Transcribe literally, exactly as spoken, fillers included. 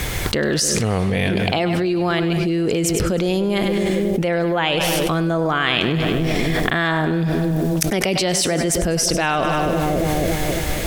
Oh, man. And everyone who is putting their life on the line. Um, like I just read this post about